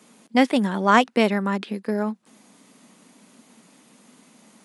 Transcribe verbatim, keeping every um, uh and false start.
Nothing I like better, my dear girl.